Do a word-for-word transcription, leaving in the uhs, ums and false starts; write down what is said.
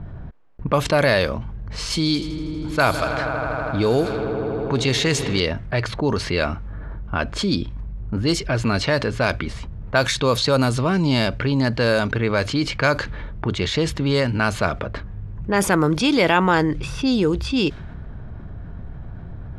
Повторяю. Си – запад. Ю – путешествие, экскурсия. А ти здесь означает запись. Так что все название принято переводить как «путешествие на запад». На самом деле роман «Си Ю Ти»